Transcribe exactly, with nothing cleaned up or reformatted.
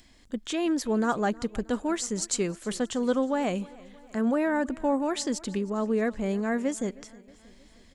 But James will not like to put the horses to for such a little way. And where are the poor horses to be while we are paying our visit?"